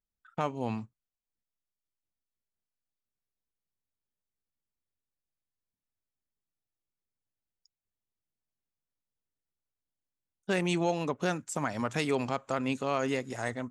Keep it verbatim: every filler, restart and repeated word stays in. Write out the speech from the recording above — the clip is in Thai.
ครับผมเคยมีวงกับเพื่อนสมัยมัธยมครับตอนนี้ก็แยกย้ายกัน